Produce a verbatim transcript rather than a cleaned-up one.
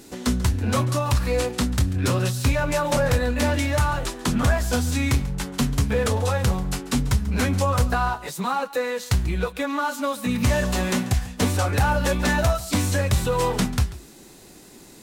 No coge, lo decía mi abuela, en realidad no es así. Pero bueno, no importa, es martes y lo que más nos divierte es hablar de pedos y sexo.